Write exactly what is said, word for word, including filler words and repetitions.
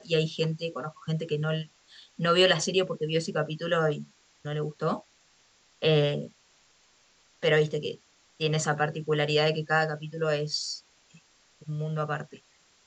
y hay gente, conozco gente que no, no vio la serie porque vio ese capítulo y no le gustó. Eh, pero viste que tiene esa particularidad de que cada capítulo es un mundo aparte.